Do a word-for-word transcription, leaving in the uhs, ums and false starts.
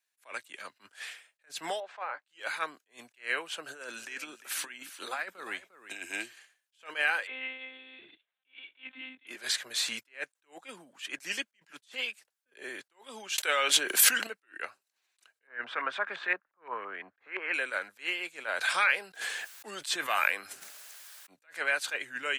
far, der giver ham dem. Hans morfar giver ham en gave, som hedder Little Free Library, mm-hmm. som er et, et, et, et, hvad skal man sige, det er et dukkehus, et lille bibliotek, øh, dukkehusstørrelse, fyldt med bøger, øh, som man så kan sætte på en pæl, eller en væg, eller et hegn, ud til vejen. Der kan være tre hylder i,